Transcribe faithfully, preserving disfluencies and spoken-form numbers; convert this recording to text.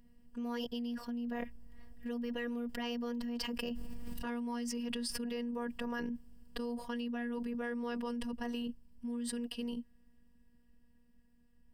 মই এনেই শনিবাৰ ৰবিবাৰ মোৰ প্ৰায় বন্ধ হৈ থাকে আৰু মই যিহেতু ষ্টুডেণ্ট বৰ্তমান তো শনিবাৰ ৰবিবাৰ মই বন্ধ পালি মোৰ যোনখিনি